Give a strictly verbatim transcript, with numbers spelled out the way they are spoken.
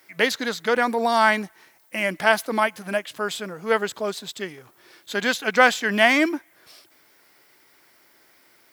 basically just go down the line and pass the mic to the next person or whoever's closest to you. So just address your name.